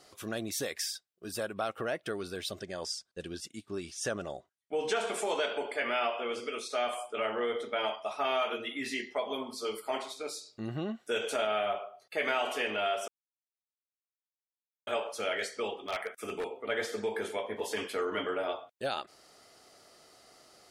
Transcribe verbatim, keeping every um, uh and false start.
from ninety-six. Was that about correct, or was there something else that was equally seminal? Well, just before that book came out, there was a bit of stuff that I wrote about the hard and the easy problems of consciousness mm-hmm. that uh, came out in, uh, helped, uh, I guess, build the market for the book. But I guess the book is what people seem to remember now. Yeah.